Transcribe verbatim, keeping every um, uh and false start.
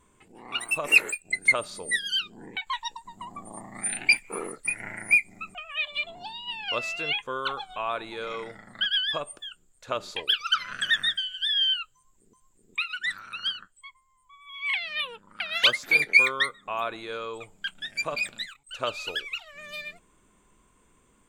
Pup tussle. Bustin' Fur Audio. Pup tussle. Bustin' Fur Audio. Pup tussle.